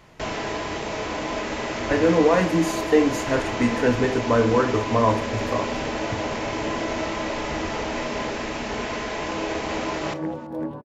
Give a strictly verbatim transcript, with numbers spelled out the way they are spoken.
I don't know why these things have to be transmitted by word of mouth, I thought.